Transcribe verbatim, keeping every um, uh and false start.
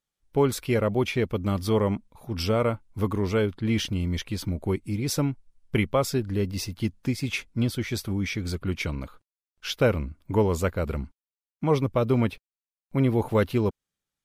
Польские рабочие под надзором Худжара выгружают лишние мешки с мукой и рисом, припасы для десяти тысяч несуществующих заключенных. Штерн, голос за кадром. Можно подумать, у него хватило